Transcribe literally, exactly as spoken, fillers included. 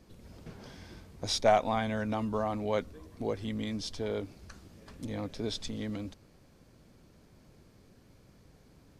a stat line or a number on what what he means to, you know, to this team. And